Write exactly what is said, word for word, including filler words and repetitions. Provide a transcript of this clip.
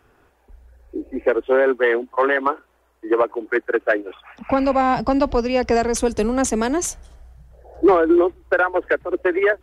y si se resuelve un problema, ya va a cumplir tres años. ¿Cuándo va, cuándo podría quedar resuelto? ¿En unas semanas? No, nos esperamos catorce días